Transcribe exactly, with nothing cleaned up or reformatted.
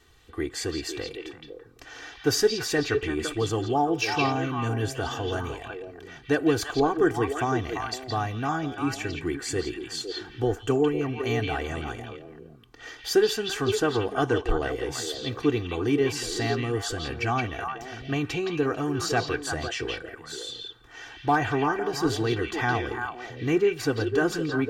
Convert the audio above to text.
Greek city-state. The city centerpiece was a walled shrine known as the Hellenia that was cooperatively financed by nine eastern Greek cities, both Dorian and Ionian. Citizens from several other Peleis, including Miletus, Samos, and Aegina, maintained their own separate sanctuaries. By Herodotus's later tally, natives of a dozen Greek